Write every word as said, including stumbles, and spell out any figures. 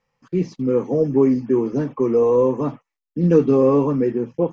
Prisme rhomboïdaux incolore, inodore mais de forte